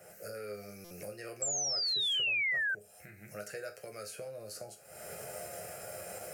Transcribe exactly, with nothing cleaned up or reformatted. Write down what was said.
Euh, on est vraiment axé sur un parcours. Mmh. On a travaillé la programmation dans le sens